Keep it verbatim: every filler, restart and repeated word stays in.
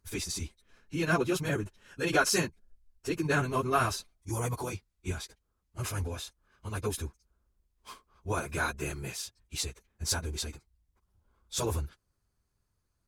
Face to see. He and I were just married. Then he got sent. Taken down in Northern Laos. You all right, McCoy? He asked. I'm fine, boss. Unlike those two. What a goddamn mess, he said, and sat down beside him. Sullivan,